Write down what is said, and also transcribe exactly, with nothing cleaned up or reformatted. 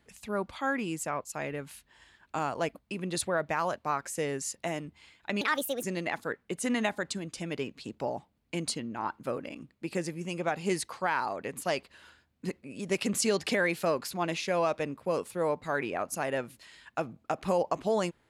throw parties outside of, uh, like even just where a ballot box is. And I mean, obviously, it's in an effort. It's in an effort to intimidate people into not voting, because if you think about his crowd, it's like the, the concealed carry folks want to show up and quote throw a party outside of, of a, po- a polling